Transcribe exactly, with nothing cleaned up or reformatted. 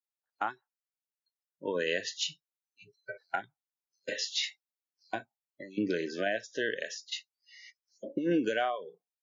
A, oeste, A, oeste. A, em inglês, western, este. Um grau